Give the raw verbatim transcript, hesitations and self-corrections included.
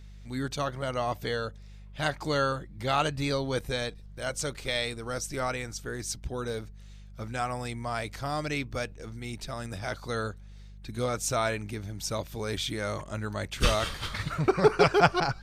We were talking about it off air. Heckler, got to deal with it. That's okay. The rest of the audience very supportive of not only my comedy, but of me telling the heckler to go outside and give himself fellatio under my truck.